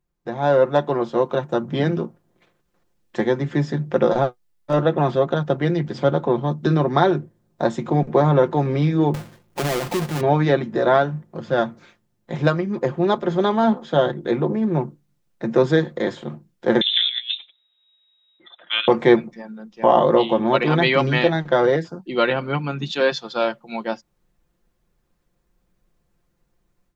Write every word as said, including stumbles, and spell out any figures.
Deja de verla con los ojos que la estás viendo. Sé que es difícil, pero deja de verla con los ojos que la estás viendo y empieza a verla con los ojos de normal. Así como puedes hablar conmigo, como hablas con tu novia, literal. O sea, es la misma, es una persona más, o sea, es lo mismo. Entonces, eso. Te- Porque, Entiendo, entiendo. wow, bro, Y cuando uno varios tiene una amigos espinita en me, la cabeza, y varios amigos me han dicho eso, ¿sabes? Como que